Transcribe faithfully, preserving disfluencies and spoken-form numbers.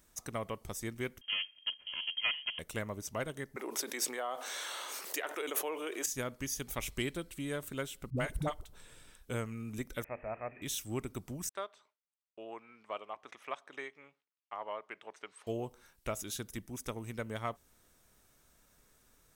Was genau dort passieren wird, erklär mal, wie es weitergeht mit uns in diesem Jahr. Die aktuelle Folge ist ja ein bisschen verspätet, wie ihr vielleicht bemerkt habt. Ähm, liegt einfach daran, ich wurde geboostert und war danach ein bisschen flach gelegen, aber bin trotzdem froh, dass ich jetzt die Boosterung hinter mir habe.